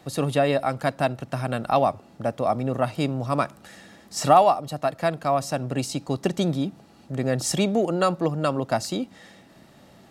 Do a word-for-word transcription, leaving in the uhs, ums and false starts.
Pesuruhjaya Angkatan Pertahanan Awam, Datuk Aminur Rahim Muhammad. Sarawak mencatatkan kawasan berisiko tertinggi dengan seribu enam puluh enam lokasi